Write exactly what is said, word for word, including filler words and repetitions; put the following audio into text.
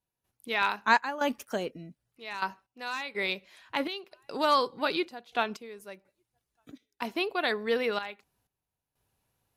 Yeah. I, I liked Clayton. Yeah. No, I agree. I think, well, what you touched on too is like, I think what I really liked